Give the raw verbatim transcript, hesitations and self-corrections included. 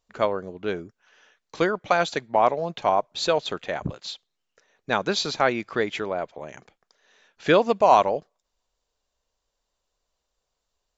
coloring will do. Clear plastic bottle on top, seltzer tablets. Now this is how you create your lava lamp. Fill the bottle